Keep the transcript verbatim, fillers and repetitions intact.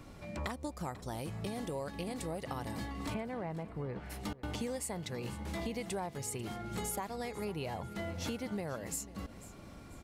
Apple CarPlay and or Android Auto, panoramic roof, keyless entry, heated driver's seat, satellite radio, heated mirrors.